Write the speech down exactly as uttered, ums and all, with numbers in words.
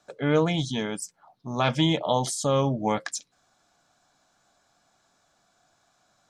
early years, Levy also worked